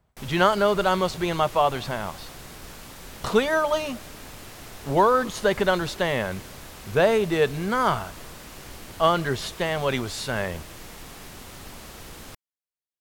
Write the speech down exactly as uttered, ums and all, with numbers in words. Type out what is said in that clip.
Did you not know that I must be in my Father's house? Clearly, words they could understand. They did not understand what he was saying.